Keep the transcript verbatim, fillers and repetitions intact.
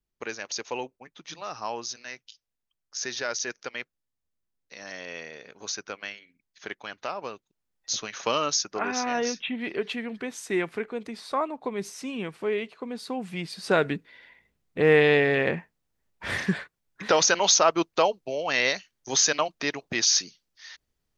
Por exemplo, você falou muito de Lan House, né? Que Você já, você também, é, você também frequentava sua infância, Ah, eu adolescência? tive, eu tive um P C. Eu frequentei só no comecinho, foi aí que começou o vício, sabe? É. Então você não sabe o tão bom é você não ter um P C.